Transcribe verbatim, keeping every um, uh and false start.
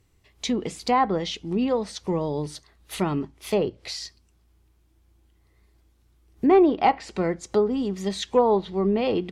to establish real scrolls from fakes. Many experts believe the scrolls were made